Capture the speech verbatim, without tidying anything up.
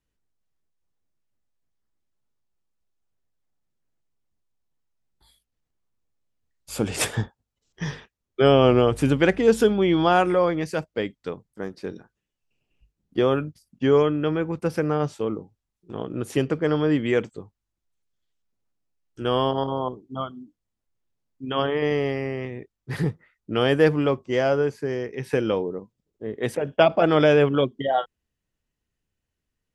Solita. No, no. Si supieras que yo soy muy malo en ese aspecto, Franchella. Yo, yo no me gusta hacer nada solo. No, no siento que no me divierto. No, no, no he, no he desbloqueado ese, ese logro. Eh, Esa etapa no la he desbloqueado.